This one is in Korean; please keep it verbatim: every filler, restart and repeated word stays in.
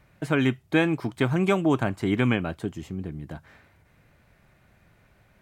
설립된 국제환경보호단체 이름을 맞춰주시면 됩니다.